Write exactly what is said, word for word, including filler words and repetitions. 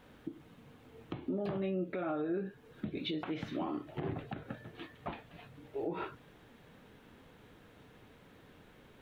Morning Glow, which is this one. Oh.